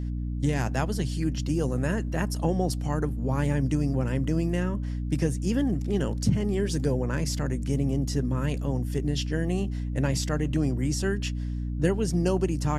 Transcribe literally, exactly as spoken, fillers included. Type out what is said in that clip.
Yeah, that was a huge deal. And that that's almost part of why I'm doing what I'm doing now. Because even, you know, ten years ago when I started getting into my own fitness journey and I started doing research, there was nobody talking